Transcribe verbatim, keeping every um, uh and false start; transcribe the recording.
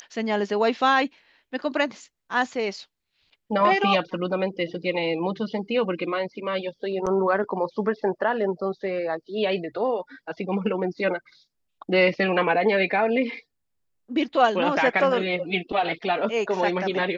señales de Wi-Fi, ¿me comprendes? Hace eso. No, Pero, sí, absolutamente, eso tiene mucho sentido porque más encima yo estoy en un lugar como súper central, entonces aquí hay de todo, así como lo menciona. Debe ser una maraña de cables, virtual, bueno, ¿no? o O sea, sea, todo, cables virtuales, claro, como exactamente. imaginario.